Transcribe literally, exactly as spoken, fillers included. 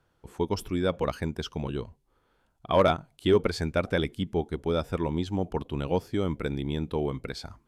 Fue construida por agentes como yo. Ahora, quiero presentarte al equipo que puede hacer lo mismo por tu negocio, emprendimiento o empresa.